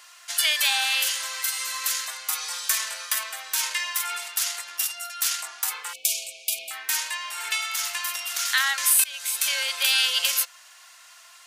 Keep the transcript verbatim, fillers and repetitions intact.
today. I'm six today. It's